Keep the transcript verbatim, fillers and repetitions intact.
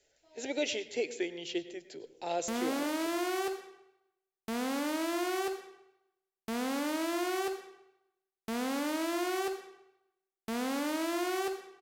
It's because she takes the initiative to ask you out.